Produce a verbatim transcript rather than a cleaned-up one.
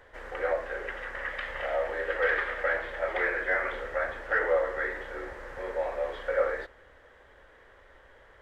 We ought to. Uh, we, the British and French, uh, we and the Germans and the French, pretty well agreed to move on those failures.